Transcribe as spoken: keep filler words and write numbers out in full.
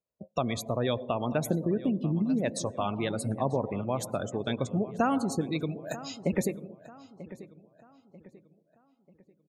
ottamista rajoittaa, vaan tästä niin jotenkin lietsotaan vielä siihen abortin vastaisuuteen, koska tämä on siis se, niin kuin, ehkä se, ehkä se